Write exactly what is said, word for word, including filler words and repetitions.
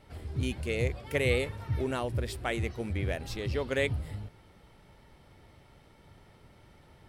i que cree un altre espai de convivència. Jo crec